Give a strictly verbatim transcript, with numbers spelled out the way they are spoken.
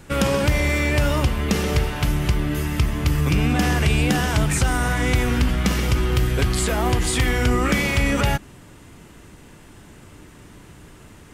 Don't you